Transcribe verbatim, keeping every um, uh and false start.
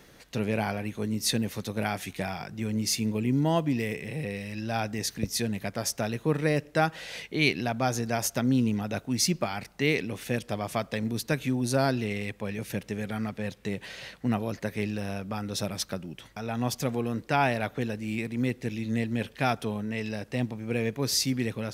Troverà la ricognizione fotografica di ogni singolo immobile, eh, la descrizione catastale corretta e la base d'asta minima da cui si parte. L'offerta va fatta in busta chiusa, le, poi le offerte verranno aperte una volta che il bando sarà scaduto. La nostra volontà era quella di rimetterli nel mercato nel tempo più breve possibile, con la